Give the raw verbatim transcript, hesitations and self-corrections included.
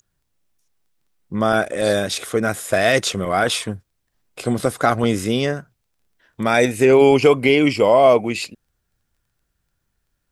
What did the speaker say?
Mas, é, acho que foi na sétima, eu acho, que começou a ficar ruinzinha. Mas eu joguei os jogos,